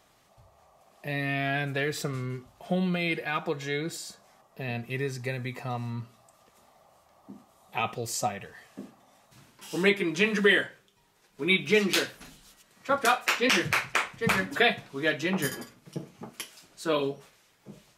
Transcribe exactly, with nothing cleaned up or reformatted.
And there's some homemade apple juice, and it is going to become apple cider. We're making ginger beer. We need ginger. Chop, chop, ginger, ginger. Okay, we got ginger. So